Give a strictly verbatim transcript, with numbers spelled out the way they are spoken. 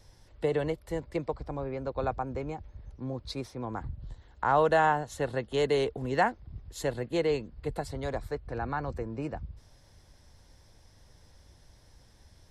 pero en este tiempo que estamos viviendo con la pandemia, muchísimo más. Ahora se requiere unidad, se requiere que esta señora acepte la mano tendida